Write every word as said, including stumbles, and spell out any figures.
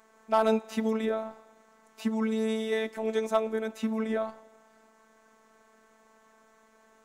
나는 티불리야. 티불리의 경쟁 상대는 티불리야.